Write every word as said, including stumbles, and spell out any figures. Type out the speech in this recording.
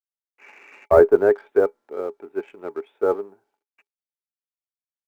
All right, the next step, uh, position number seven.